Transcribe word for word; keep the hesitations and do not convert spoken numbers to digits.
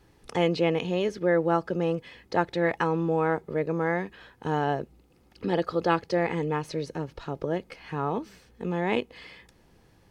and Janet Hayes, we're welcoming Doctor Elmore Rigamer, uh, medical doctor and Masters of Public Health. Am I right?